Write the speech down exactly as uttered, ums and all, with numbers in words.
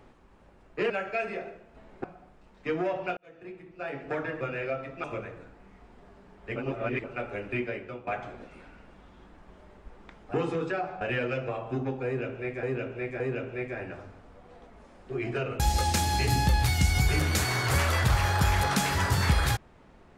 ये लटका दिया कि वो अपना कंट्री कितना इंपॉर्टेंट बनेगा, कितना बनेगा, लेकिन अपना कंट्री का एकदम पार्ट हो दिया। वो सोचा अरे अगर बापू को कहीं रखने का ही रखने का ही रखने का है ना तो इधर